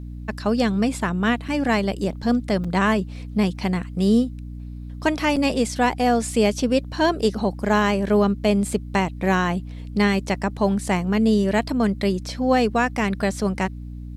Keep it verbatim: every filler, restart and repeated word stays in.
เขายังไม่สามารถให้รายละเอียดเพิ่มเติมได้ในขณะนี้คนไทยในอิสราเอลเสียชีวิตเพิ่มอีกหกรายรวมเป็นสิบแปดรายนายจักรพงษ์แสงมณีรัฐมนตรีช่วยว่าการกระทรวงการ